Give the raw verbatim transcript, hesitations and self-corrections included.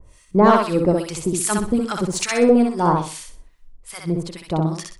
Now you're going to see something of Australian life, said Mister MacDonald.